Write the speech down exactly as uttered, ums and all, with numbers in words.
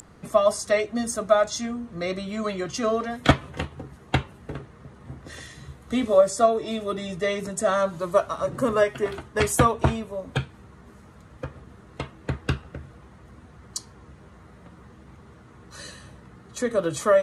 false statements about you, maybe you and your children. People are so evil these days and times, the uh, collective. They're so evil. Trick of the trade.